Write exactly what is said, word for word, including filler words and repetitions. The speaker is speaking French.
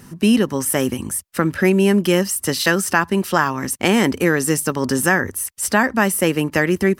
Beatable savings. From premium gifts to show-stopping flowers and irresistible desserts. Start by saving thirty-three